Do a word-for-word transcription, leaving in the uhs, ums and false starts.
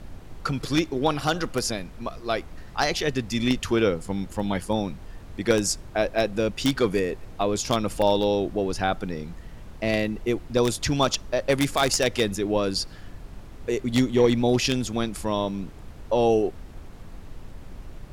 complete one hundred percent. Like, I actually had to delete Twitter from, from my phone because at, at the peak of it, I was trying to follow what was happening, and it there was too much. Every five seconds, it was it, you your emotions went from, oh,